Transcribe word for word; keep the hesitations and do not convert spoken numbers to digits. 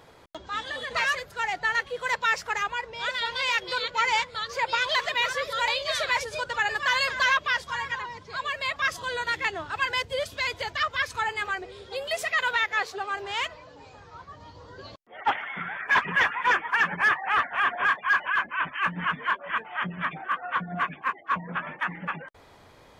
Message করে তারা কি করে পাস করে? আমার মেয়ে সঙ্গে একজন পড়ে, সে বাংলাতে মেসেজ করে, ইংলিশে মেসেজ করতে পারে না, তাহলে তারা পাস করে কেন? আমার মেয়ে পাস করলো না কেন? আমার মেয়ে তিরিশ পেয়েছে তাও পাস করেনি। আমার মেয়ে ইংলিশে কেন ব্যাক আসলো? আমার মেয়ের